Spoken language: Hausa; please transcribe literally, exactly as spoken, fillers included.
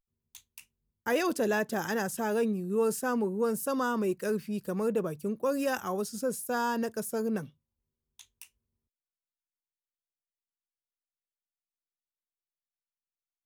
A yau Talata ana sa ran yiwuwar samun ruwan sama mai ƙarfi kamar da bakin ƙwarya a wasu sassa na ƙasar nan.